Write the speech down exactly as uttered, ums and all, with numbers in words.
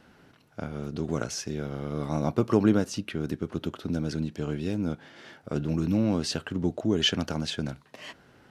Heu, donc voilà, c'est, heu, un un peuple emblématique, heu, des peuples autochtones d'Amazonie péruvienne, heu, dont le nom, heu, circule beaucoup à l'échelle internationale.